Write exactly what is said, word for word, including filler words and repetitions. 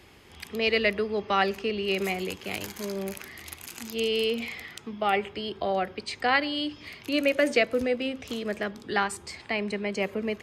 मेरे लड्डू गोपाल के लिए मैं लेके आई हूँ ये बाल्टी और पिचकारी। ये मेरे पास जयपुर में भी थी, मतलब लास्ट टाइम जब मैं जयपुर में